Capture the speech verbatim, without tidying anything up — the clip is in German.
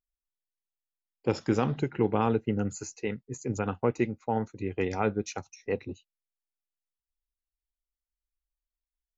Das gesamte globale Finanzsystem ist in seiner heutigen Form für die Realwirtschaft schädlich.